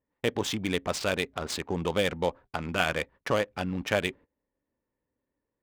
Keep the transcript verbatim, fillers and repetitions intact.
È possibile passare al secondo verbo, andare, cioè annunciare